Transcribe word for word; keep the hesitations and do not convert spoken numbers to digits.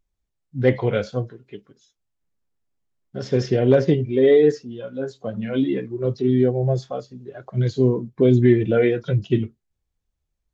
de corazón, porque pues, no sé, si hablas inglés, si hablas español y algún otro idioma más fácil, ya con eso puedes vivir la vida tranquilo.